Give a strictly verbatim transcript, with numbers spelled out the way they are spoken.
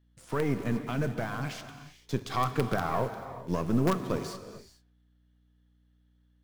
afraid and unabashed to talk about love in the workplace.